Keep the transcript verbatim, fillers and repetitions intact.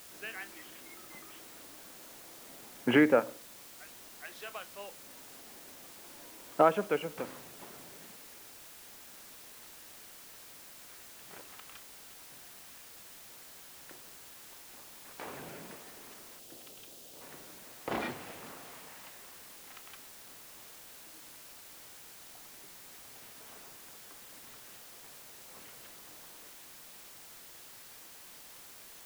جيته على الجبل فوق. اه شفته شفته.